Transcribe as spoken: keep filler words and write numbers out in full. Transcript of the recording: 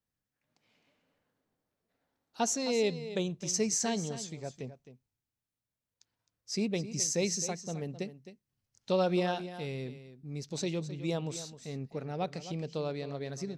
Hace veintiséis años, fíjate, sí, veintiséis exactamente, todavía eh, mi esposa y yo vivíamos en Cuernavaca, Jime todavía no había nacido,